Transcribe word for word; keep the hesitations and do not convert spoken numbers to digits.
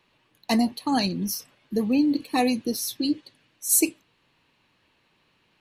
And at times the wind carried the sweet, sick